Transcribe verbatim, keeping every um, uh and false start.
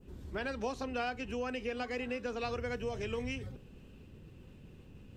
मैंने तो बहुत समझाया कि जुआ नहीं खेलना, कह रही नहीं दस लाख रुपए का जुआ खेलूंगी।